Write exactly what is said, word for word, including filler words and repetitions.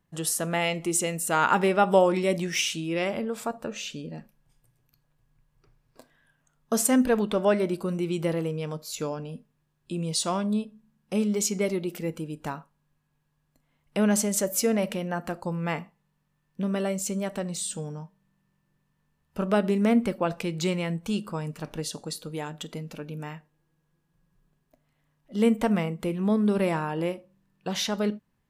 aggiustamenti, senza... aveva voglia di uscire e l'ho fatta uscire. Ho sempre avuto voglia di condividere le mie emozioni, i miei sogni e il desiderio di creatività. È una sensazione che è nata con me, non me l'ha insegnata nessuno. Probabilmente qualche gene antico ha intrapreso questo viaggio dentro di me. Lentamente il mondo reale lasciava il